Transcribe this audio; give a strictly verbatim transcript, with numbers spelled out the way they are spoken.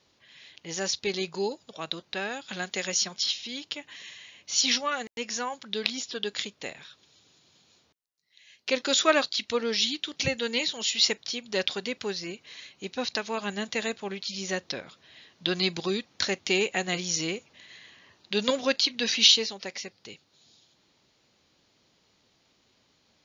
Les aspects légaux, droit d'auteur, l'intérêt scientifique, s'y joint un exemple de liste de critères. Quelle que soit leur typologie, toutes les données sont susceptibles d'être déposées et peuvent avoir un intérêt pour l'utilisateur. Données brutes, traitées, analysées. De nombreux types de fichiers sont acceptés.